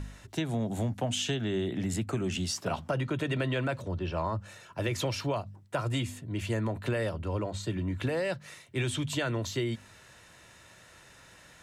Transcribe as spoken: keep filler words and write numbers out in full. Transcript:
Vont, vont pencher les, les écologistes. Alors pas du côté d'Emmanuel Macron déjà, hein. Avec son choix tardif mais finalement clair de relancer le nucléaire et le soutien annoncé